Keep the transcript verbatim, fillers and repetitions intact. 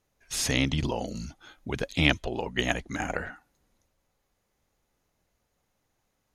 Sandy loam with ample organic matter.